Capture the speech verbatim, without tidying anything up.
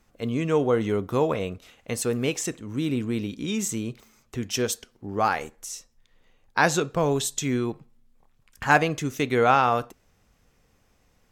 and you know where you're going. And so it makes it really, really easy to just write, as opposed to having to figure out